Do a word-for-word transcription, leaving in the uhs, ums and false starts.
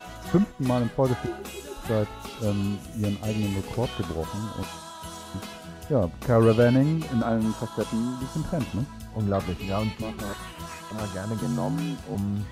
fünften Mal in Folge seit ähm, ihren eigenen Rekord gebrochen. Und ja, Caravaning in allen Facetten liegt im Trend, ne? Unglaublich, ja, und ich mache mal gerne genommen, um